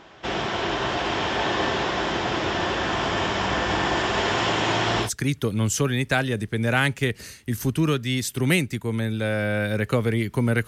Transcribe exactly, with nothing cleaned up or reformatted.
Scritto non solo in Italia dipenderà anche il futuro di strumenti come il recovery come il